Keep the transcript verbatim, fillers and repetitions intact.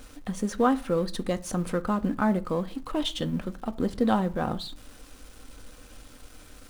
As his wife rose to get some forgotten article, he questioned with uplifted eyebrows.